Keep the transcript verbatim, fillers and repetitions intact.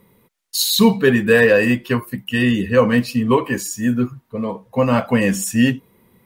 super ideia aí, que eu fiquei realmente enlouquecido quando, quando a conheci.